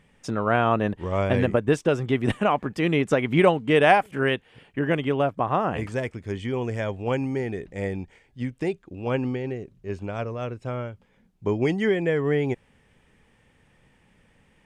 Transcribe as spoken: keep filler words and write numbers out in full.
around and right. and then, but this doesn't give you that opportunity. It's like if you don't get after it, you're going to get left behind. Exactly, because you only have one minute, and you think one minute is not a lot of time, but when you're in that ring